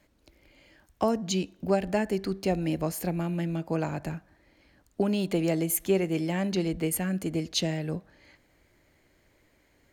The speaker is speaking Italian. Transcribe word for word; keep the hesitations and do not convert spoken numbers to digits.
Oggi guardate tutti a me, vostra Mamma Immacolata, unitevi alle schiere degli angeli e dei santi del cielo,